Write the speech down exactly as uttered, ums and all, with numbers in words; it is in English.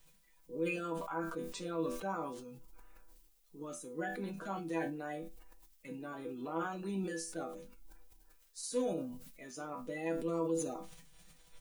live I could tell a thousand. Was the reckoning come that night, and not in line we missed of it. Soon as our bad blood was up,